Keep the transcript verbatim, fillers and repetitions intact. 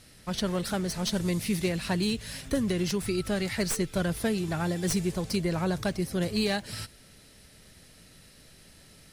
عشر والخامس عشر من فبراير الحالي تندرج في إطار حرص الطرفين على مزيد توطيد العلاقات الثنائية